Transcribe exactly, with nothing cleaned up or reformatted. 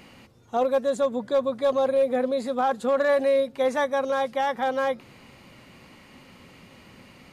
और कहते सब भूखे भूखे मर रहे, गर्मी से बाहर छोड़ रहे नहीं, कैसा करना है, क्या खाना है।